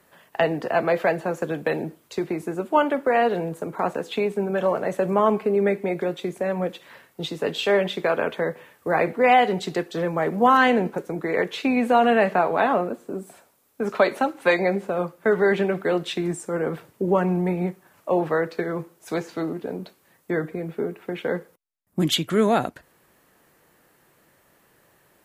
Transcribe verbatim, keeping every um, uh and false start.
And at my friend's house, it had been two pieces of Wonder Bread and some processed cheese in the middle. And I said, Mom, can you make me a grilled cheese sandwich? And she said, sure. And she got out her rye bread and she dipped it in white wine and put some Gruyere cheese on it. I thought, wow, this is, this is quite something. And so her version of grilled cheese sort of won me over to Swiss food and European food for sure. When she grew up,